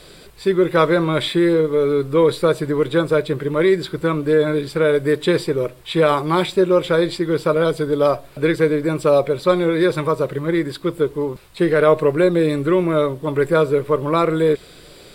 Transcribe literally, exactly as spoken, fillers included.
Sigur că avem și două situații de urgență aici în primărie, discutăm de înregistrarea deceselor și a nașterilor și aici, sigur, salariații de la Direcția de Evidență a Persoanelor ies în fața primăriei, discută cu cei care au probleme în drum, completează formularele.